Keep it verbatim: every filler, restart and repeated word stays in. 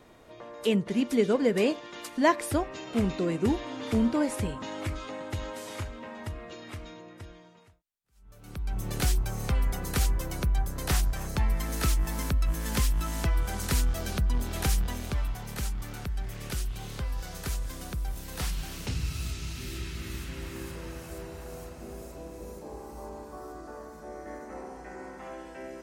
en doble u doble u doble u punto flaxo punto e d u punto e s.